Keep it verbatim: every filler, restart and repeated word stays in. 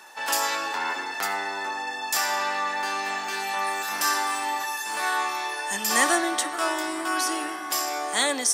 I never meant to cause you any